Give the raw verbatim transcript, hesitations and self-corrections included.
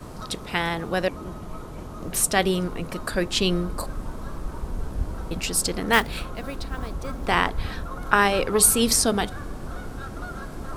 Japan, whether studying like a coaching, interested in that. Every time I did that, I received so much